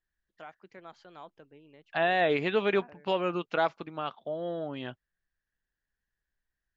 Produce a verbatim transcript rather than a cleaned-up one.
tráfico internacional também, né? Tipo, É, e resolveria o cara, problema do tráfico de maconha.